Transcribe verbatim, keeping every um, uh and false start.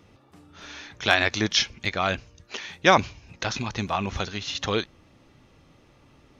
Kleiner Glitch, egal. Ja, das macht den Bahnhof halt richtig toll.